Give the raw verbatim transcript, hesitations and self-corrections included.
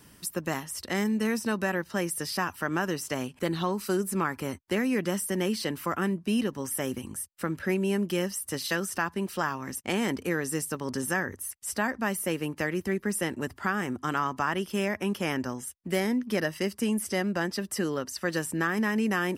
It's the best, and there's no better place to shop for Mother's Day than Whole Foods Market. They're your destination for unbeatable savings, from premium gifts to show-stopping flowers and irresistible desserts. Start by saving thirty-three percent with Prime on all body care and candles. Then get a fifteen-stem bunch of tulips for just nine ninety-nine